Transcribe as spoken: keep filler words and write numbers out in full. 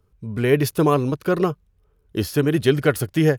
Blade استعمال مت کرنا۔ اس سے میری جلد کٹ سکتی ہے۔